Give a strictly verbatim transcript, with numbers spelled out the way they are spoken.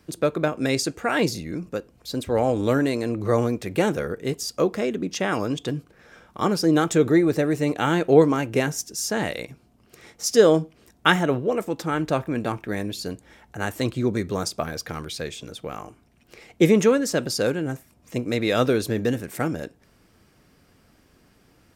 spoke about may surprise you, but since we're all learning and growing together, it's okay to be challenged and honestly not to agree with everything I or my guests say. Still, I had a wonderful time talking with Doctor Anderson, and I think you'll be blessed by his conversation as well. If you enjoyed this episode, and I think maybe others may benefit from it,